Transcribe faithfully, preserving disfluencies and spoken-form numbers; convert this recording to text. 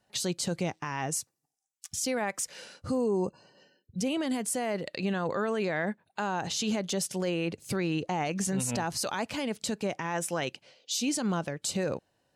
actually took it as Syrax, who Daemon had said, you know, earlier, uh, she had just laid three eggs and mm-hmm. stuff. So I kind of took it as like, she's a mother too.